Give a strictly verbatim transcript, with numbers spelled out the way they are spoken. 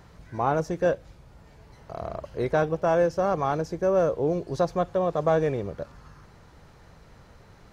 මානසික ඒකාග්‍රතාවය සහ මානසිකව ඔවුන් උසස් මට්ටමක තබා ගැනීමට